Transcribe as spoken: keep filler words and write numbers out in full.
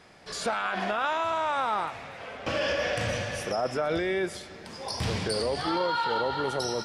Ξανά! Στράτζαλης, ο Χερόπουλος, Χερόπουλος από